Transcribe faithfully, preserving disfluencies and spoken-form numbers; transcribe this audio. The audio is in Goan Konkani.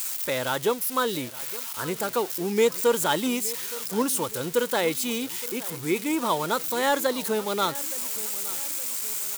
पॅराजंप मारली आनी ताका उमेद तर जालीच, पूण स्वतंत्रतायेची एक वेगळी भावना तयार जाली खंय मनांत.